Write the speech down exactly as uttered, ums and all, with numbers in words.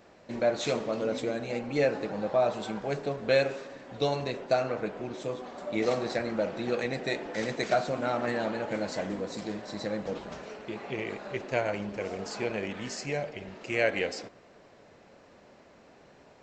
Inversión, cuando la ciudadanía invierte, cuando paga sus impuestos, ver dónde están los recursos y dónde se han invertido, en este, en este caso nada más y nada menos que en la salud, así que sí será importante. Eh, esta intervención edilicia, ¿en qué áreas